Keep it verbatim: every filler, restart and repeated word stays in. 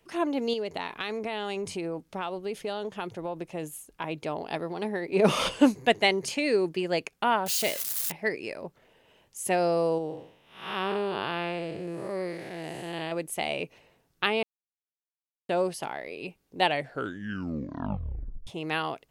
come to me with that, I'm going to probably feel uncomfortable because I don't ever want to hurt you. But then two, be like, oh shit, I hurt you. So I, I would say, I am so sorry that I hurt you. Came out